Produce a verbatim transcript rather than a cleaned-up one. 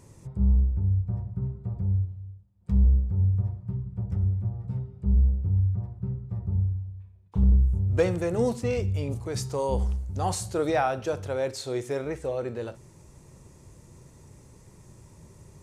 Benvenuti in questo nostro viaggio attraverso i territori della